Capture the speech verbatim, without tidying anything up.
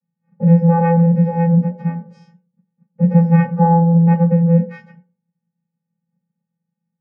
It is not only the end that counts. It does not go and never be reached.